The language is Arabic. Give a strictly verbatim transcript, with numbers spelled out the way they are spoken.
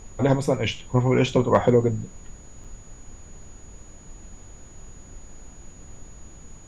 عليها مثلا قشطه، كنافه بالقشطه بتبقى حلوه جدا.